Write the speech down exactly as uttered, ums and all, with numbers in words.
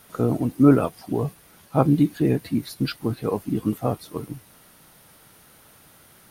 und Müllabfuhr haben die kreativsten Sprüche auf ihren Fahrzeugen.